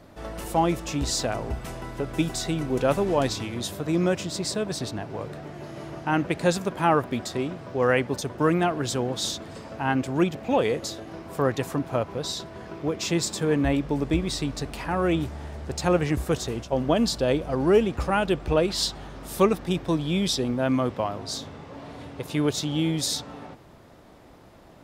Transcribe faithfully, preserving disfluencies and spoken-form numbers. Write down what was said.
five G cell that B T would otherwise use for the emergency services network. And because of the power of B T, we're able to bring that resource and redeploy it for a different purpose, which is to enable the B B C to carry the television footage on Wednesday, a really crowded place full of people using their mobiles. If you were to use